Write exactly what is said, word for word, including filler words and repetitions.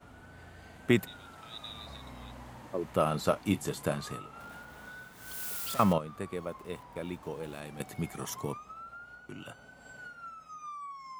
Piti valtaansa itsestäänselvänä. Samoin tekevät ehkä likoeläimet mikroskoopilla.